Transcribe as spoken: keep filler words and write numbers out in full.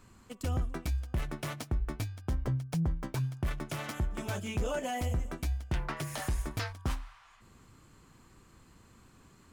Kigoda eh